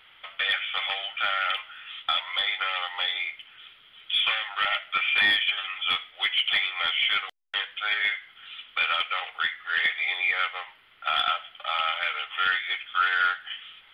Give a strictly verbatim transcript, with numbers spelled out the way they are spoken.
best the whole time. I may not have made some right decisions of which team I should have went to, but I don't regret any of them. I, I had a very good career.